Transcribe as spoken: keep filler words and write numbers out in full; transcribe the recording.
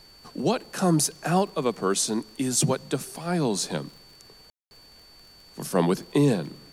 What comes out of a person is what defiles him. For from within,